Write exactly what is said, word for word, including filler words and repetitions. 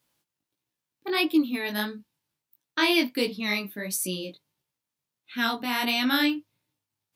But I can hear them. I have good hearing for a seed. How bad am I?